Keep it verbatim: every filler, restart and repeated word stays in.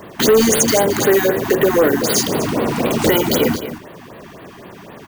Please stand clear of the doors. Thank you.